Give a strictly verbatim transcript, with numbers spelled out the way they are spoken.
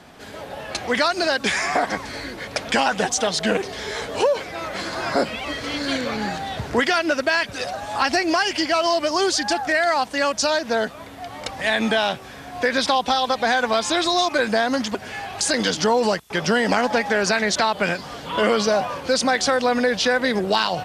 We got into that. God, that stuff's good. We got into the back. I think Mikey got a little bit loose. He took the air off the outside there. And uh, they just all piled up ahead of us. There's a little bit of damage, but this thing just drove like a dream. I don't think there was any stopping it. It was uh, this Mike's Hard Lemonade Chevy. Wow.